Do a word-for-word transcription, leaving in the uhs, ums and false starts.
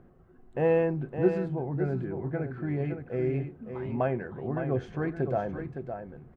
And this is what we're going to do. We're going to create a minor, but we're going to go straight to diamond.